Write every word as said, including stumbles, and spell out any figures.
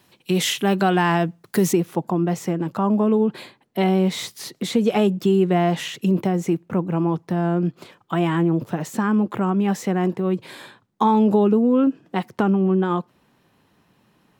és legalább középfokon beszélnek angolul, és, és egy egyéves intenzív programot ajánlunk fel számukra, ami azt jelenti, hogy angolul megtanulnak